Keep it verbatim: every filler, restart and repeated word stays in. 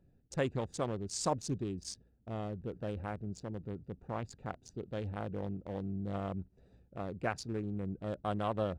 take off some of the subsidies uh, that they had and some of the, the price caps that they had on, on um, uh, gasoline and, uh, and other